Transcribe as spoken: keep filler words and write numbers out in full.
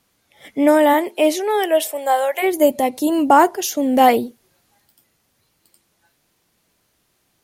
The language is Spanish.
Nolan es uno de los fundadores de Taking Back Sunday.